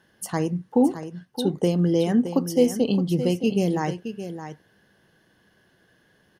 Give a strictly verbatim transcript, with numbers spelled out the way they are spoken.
Zeitpunkt, Zeitpunkt zu dem Lernprozesse in die Wege geleitet